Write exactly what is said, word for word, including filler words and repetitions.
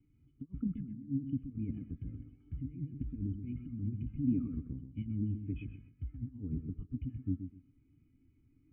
Welcome to a new Wikipedia episode. Today's episode is based on the Wikipedia article, Annalise Fisher. As always, the podcast is